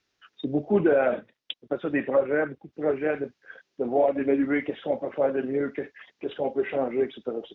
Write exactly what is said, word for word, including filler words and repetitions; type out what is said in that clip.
c'est beaucoup de, on fait ça des projets, beaucoup de projets de, de voir, d'évaluer qu'est-ce qu'on peut faire de mieux, qu'est-ce qu'on peut changer, et cetera, et